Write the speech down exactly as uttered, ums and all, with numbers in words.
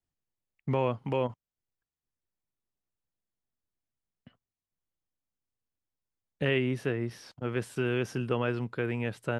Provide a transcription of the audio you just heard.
Boa, boa. É isso, é isso. A ver se, a ver se lhe dou mais um bocadinho este ano.